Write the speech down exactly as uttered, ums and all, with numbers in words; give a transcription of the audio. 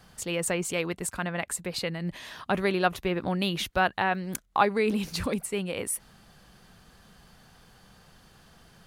associate with this kind of an exhibition, and I'd really love to be a bit more niche, but um, I really enjoyed seeing it. It's